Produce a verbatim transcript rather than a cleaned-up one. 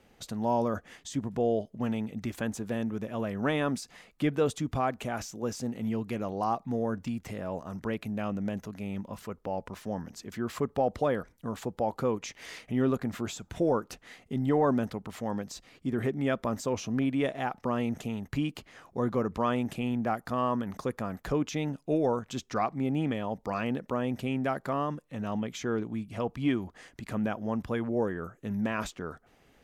Austin Lawler, Super Bowl winning defensive end with the L A Rams. Give those two podcasts a listen and you'll get a lot more detail on breaking down the mental game of football performance. If you're a football player or a football coach and you're looking for support in your mental performance, either hit me up on social media at Brian Cain Peak or go to brian cain dot com and click on coaching, or just drop me an email, brian at brian cain dot com, and I'll make sure that we help you become that one-play warrior and master